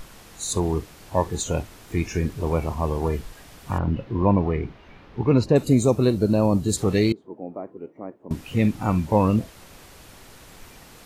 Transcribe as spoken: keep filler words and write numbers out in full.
Soul Orchestra featuring Loetta Holloway and Runaway. We're going to step things up a little bit now on Disco Days. We're going back with a track from Kim and Burren.